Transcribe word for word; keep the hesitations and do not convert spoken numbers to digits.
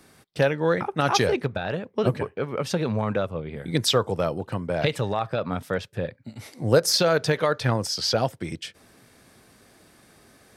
category? I'll, Not I'll yet. Think about it. Well, okay. I'm still getting warmed up over here. You can circle that. We'll come back. I hate to lock up my first pick. Let's uh, take our talents to South Beach.